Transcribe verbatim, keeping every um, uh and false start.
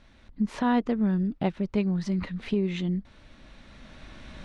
Inside the room, everything was in confusion.